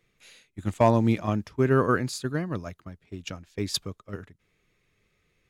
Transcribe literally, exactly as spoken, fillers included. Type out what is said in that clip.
You can follow me on Twitter or Instagram, or like my page on Facebook, or